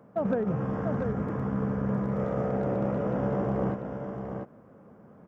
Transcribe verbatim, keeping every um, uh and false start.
Nothing. Nothing.